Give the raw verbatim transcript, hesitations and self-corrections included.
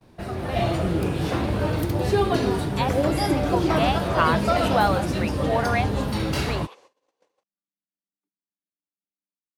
Every single gang cost, as well as three quarter inch